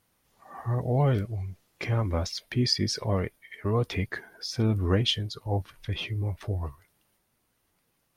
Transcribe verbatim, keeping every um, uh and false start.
Her oil on canvas pieces are erotic celebrations of the human form.